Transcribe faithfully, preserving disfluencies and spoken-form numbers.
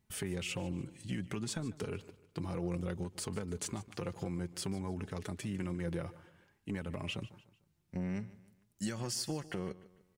för er som ljudproducenter de här åren där det har gått så väldigt snabbt och det har kommit så många olika alternativ inom media, i mediebranschen? Mm. Jag har svårt att